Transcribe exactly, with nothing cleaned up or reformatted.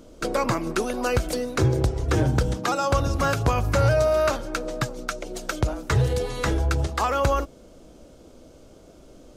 Come, I'm doing my thing. Yeah. All I want is my parfait. I don't want